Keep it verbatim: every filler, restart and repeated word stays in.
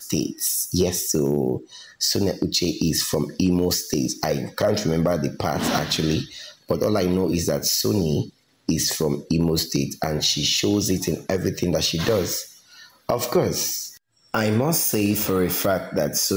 State. Yes, so Sonia Uche is from Imo State. I can't remember the part actually, but all I know is that Sony is from Imo State and she shows it in everything that she does. Of course, I must say for a fact that Sony